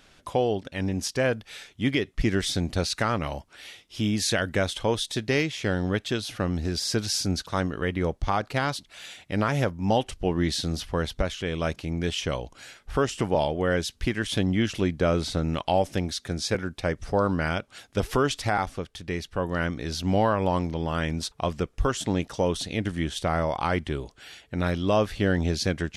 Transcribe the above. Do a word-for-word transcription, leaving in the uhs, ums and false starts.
cold, and instead you get Peterson Toscano. He's our guest host today, sharing riches from his Citizens Climate Radio podcast, and I have multiple reasons for especially liking this show. First of all, whereas Peterson usually does an all things considered type format, the first half of today's program is more along the lines of the personally close interview style I do, and I love hearing his interchange